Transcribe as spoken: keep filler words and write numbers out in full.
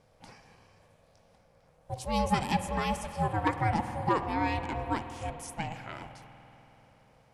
Which means that it's nice if you have a record of who got married and what kids they had.